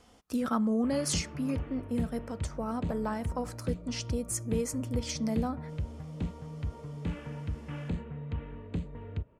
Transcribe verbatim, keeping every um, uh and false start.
Die Ramones spielten ihr Repertoire bei Live-Auftritten stets wesentlich schneller.